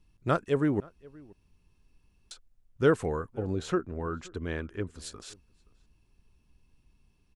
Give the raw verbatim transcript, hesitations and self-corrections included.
Not every word. Therefore, only certain words demand emphasis.